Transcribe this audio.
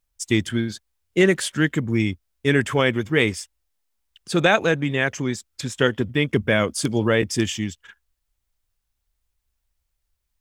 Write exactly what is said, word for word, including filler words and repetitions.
States was inextricably intertwined with race. So that led me naturally to start to think about civil rights issues